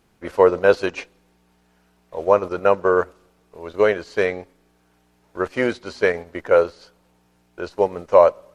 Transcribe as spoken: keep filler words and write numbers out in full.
Before the message, uh, one of the number who was going to sing refused to sing because this woman thought